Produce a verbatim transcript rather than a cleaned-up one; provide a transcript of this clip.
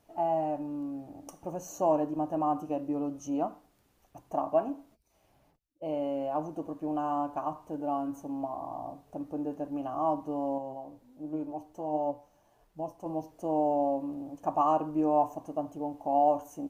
è mh, professore di matematica e biologia a Trapani e ha avuto proprio una cattedra, insomma, a tempo indeterminato. Lui molto, molto, molto mh, caparbio, ha fatto tanti concorsi,